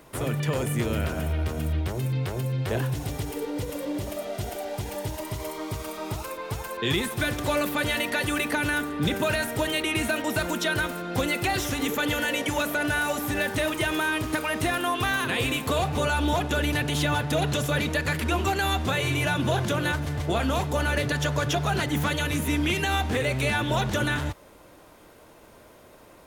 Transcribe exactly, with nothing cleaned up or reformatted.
So towards you, uh, yeah. Respect kolofanya nikajulikana, nipo res kwenye dili zangu za kuchana, kwenye kesho jifanya unanijua sana, usilete ujamani takuletea noma. Na ili kopo la moto linatisha watoto, swali taka kigongo na wapa ili la mboto, na wanoko na leta choko choko na jifanya nizimina wapelekea moto na